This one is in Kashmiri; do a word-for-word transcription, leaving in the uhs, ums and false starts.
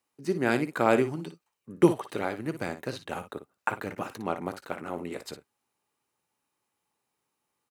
زِ میانہِ كارِ ہُند ڈوكھ تراوِ نہٕ بینكس ڈاكہ اگر بہٕ اتھ مرمت کرناوُن یژھہٕ ۔